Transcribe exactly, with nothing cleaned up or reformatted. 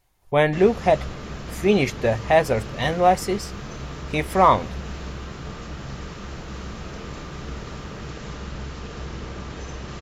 When Luke had finished the hazard analysis, he frowned.